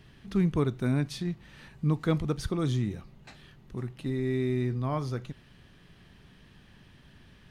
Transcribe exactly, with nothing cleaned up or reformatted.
muito importante no campo da psicologia, porque nós aqui